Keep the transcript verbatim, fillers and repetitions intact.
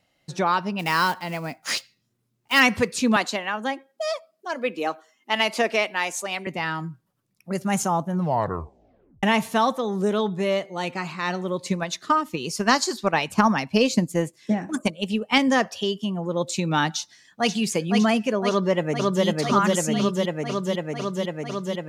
dropping it out and it went, and I put too much in it. I was like, eh, not a big deal. And I took it and I slammed it down with my salt in the water. And I felt a little bit like I had a little too much coffee. So that's just what I tell my patients is, yeah. listen, if you end up taking a little too much, like you said, you like, might get a little like, bit of a little bit of a little bit of a little bit of a little bit of a little bit of a little bit of a